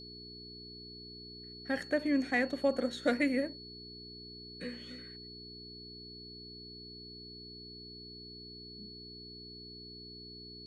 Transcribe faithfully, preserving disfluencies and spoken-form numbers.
هختفي من حياته فترة شوية.